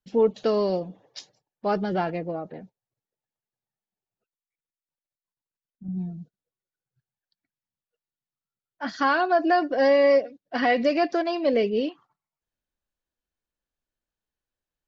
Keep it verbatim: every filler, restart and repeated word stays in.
Food तो बहुत मजा आ गया गोवा पे। हम्म। हाँ मतलब अ, हर जगह तो नहीं मिलेगी।